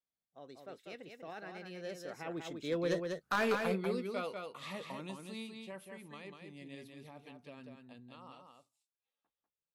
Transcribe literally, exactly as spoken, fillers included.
all these all folks. Do you have any thought on any of this, or how we should deal with it? I, I really felt, I, honestly, Jeffrey, my opinion is we haven't done enough